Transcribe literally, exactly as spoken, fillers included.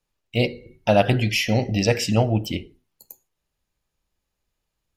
et à la réduction des accidents routiers.